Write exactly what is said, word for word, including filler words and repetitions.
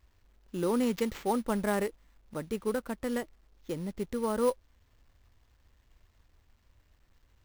Loan agent phone பண்றாரு, வட்டி கூட கட்டல, என்ன திட்டுவாரோ?